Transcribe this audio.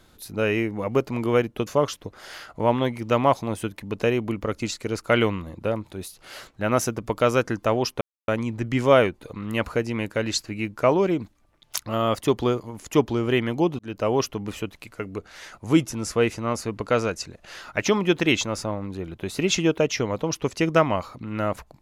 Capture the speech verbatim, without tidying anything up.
Да, и об этом говорит тот факт, что во многих домах у нас все-таки батареи были практически раскаленные. Да? То есть для нас это показатель того, что они добивают необходимое количество гигакалорий в теплое, в теплое время года для того, чтобы все-таки как бы выйти на свои финансовые показатели. О чем идет речь на самом деле? То есть речь идет о чем? О том, что в тех домах, в